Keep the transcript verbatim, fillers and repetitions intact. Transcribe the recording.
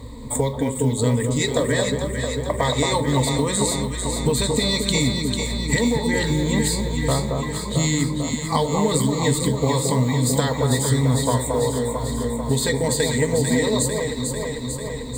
A foto que eu estou usando aqui, tá vendo? Apaguei algumas coisas. Você tem aqui remover linhas, tá? Que algumas linhas que possam estar aparecendo na sua foto, você consegue removê-las.